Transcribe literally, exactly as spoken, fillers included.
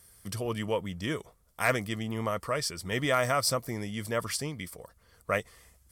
told you what we do. I haven't given you my prices. Maybe I have something that you've never seen before, right?